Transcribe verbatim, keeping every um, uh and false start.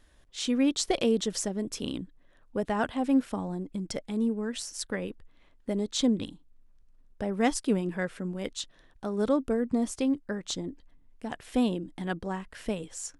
She reached the age of seventeen without having fallen into any worse scrape than a chimney, by rescuing her from which a little bird-nesting urchin got fame and a black face.